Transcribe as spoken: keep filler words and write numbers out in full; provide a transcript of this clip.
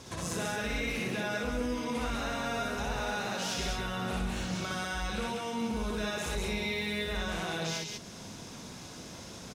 صریح در اومد اشکم، معلوم بود از اینش